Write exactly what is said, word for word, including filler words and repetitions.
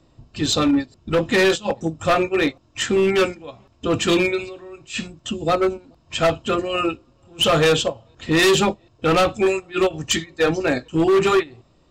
기사입니다. 이렇게 해서 북한군의 측면과 또 정면으로는 침투하는 작전을 구사해서 계속 연합군을 밀어붙이기 때문에 도저히